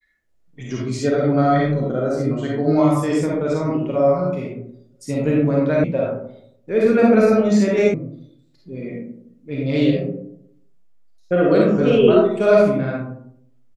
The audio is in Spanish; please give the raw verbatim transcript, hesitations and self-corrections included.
Yo quisiera alguna vez encontrar así, no sé cómo hace esa empresa donde tú trabajas, que siempre encuentran y tal. Debe ser una empresa muy seria eh, en ella. Pero bueno, pero tú lo has Sí, dicho a la final.